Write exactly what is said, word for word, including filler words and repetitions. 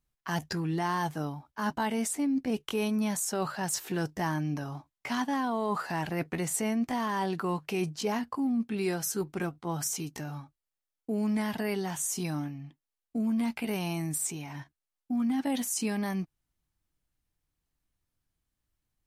A tu lado aparecen pequeñas hojas flotando. Cada hoja representa algo que ya cumplió su propósito. Una relación, una creencia, una versión antigua.